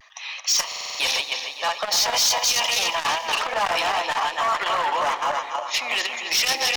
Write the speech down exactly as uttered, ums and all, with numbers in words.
La princesse Irina Nikolaïevna Pavlova fut la plus jeune